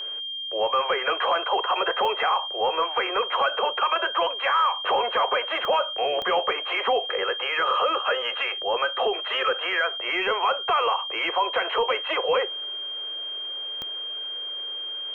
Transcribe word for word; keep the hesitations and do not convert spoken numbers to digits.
我们未能穿透他们的装甲，我们未能穿透他们的装甲。装甲被击穿，目标被击中，给了敌人狠狠一击。我们痛击了敌人，敌人完蛋了。敌方战车被击毁。